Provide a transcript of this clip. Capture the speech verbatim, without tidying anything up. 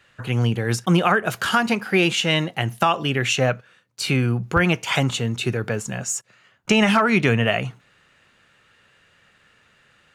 marketing leaders on the art of content creation and thought leadership to bring attention to their business. Dana, how are you doing today?